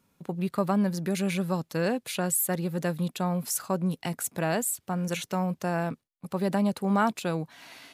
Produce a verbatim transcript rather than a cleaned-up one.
opublikowany w zbiorze Żywoty przez serię wydawniczą Wschodni Ekspres. Pan zresztą te opowiadania tłumaczył